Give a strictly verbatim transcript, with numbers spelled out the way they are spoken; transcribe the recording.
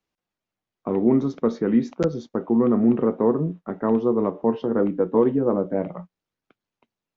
Alguns especialistes especulen amb un retorn a causa de la força gravitatòria de la Terra.